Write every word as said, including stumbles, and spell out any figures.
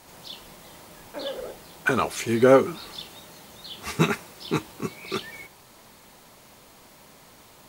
And off you go.